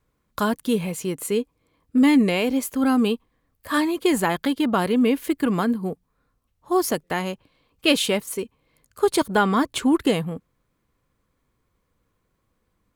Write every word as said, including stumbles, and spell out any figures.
قاد کی حیثیت سے، میں نئے ریستوراں میں کھانے کے ذائقے کے بارے میں فکر مند ہوں۔ ہو سکتا ہے کہ شیف سے کچھ اقدامات چھوٹ گئے ہوں۔